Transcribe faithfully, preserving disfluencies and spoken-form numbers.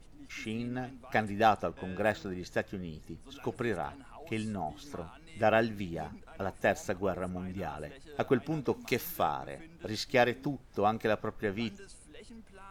Shin, candidato al Congresso degli Stati Uniti, scoprirà che il nostro darà il via alla terza guerra mondiale. A quel punto che fare? Rischiare tutto, anche la propria vita?